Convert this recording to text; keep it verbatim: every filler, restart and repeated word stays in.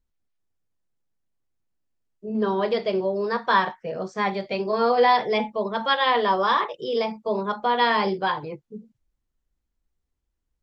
No, yo tengo una parte, o sea, yo tengo la, la esponja para lavar y la esponja para el baño.